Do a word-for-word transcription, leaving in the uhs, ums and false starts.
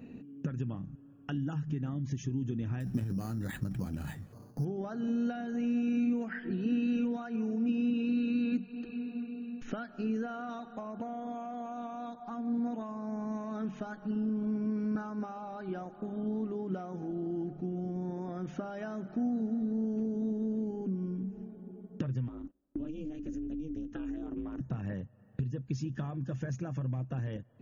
तर्जुमा, अल्लाह के नाम से शुरू जो निहायत मेहरबान रहमत वाला है। हुवल्लज़ी युह्यी व युमीत फ़इज़ा क़ज़ा अम्रन फ़इन्नमा यक़ूलु लहू कुन फ़यकून। तर्जुमा, वही है कि जिंदगी देता है और मारता है, फिर जब किसी काम का फैसला फरमाता है